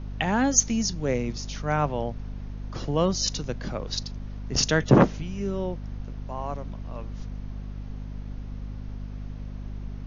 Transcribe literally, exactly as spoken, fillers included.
as these waves travel close to the coast, they start to feel the bottom of